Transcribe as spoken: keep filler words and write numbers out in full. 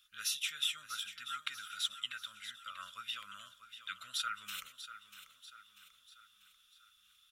La situation va se débloquer de façon inattendue par un revirement de Gonsalvo Moro.